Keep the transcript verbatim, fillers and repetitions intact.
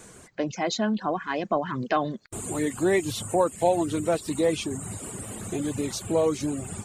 並且商討下一步行動。We agreed to support Poland's investigation into the explosion.